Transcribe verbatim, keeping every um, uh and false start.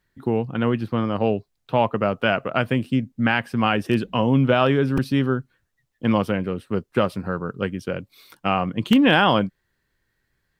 cool. I know we just went on the whole talk about that, but I think he'd maximize his own value as a receiver in Los Angeles with Justin Herbert, like you said. Um, and Keenan Allen,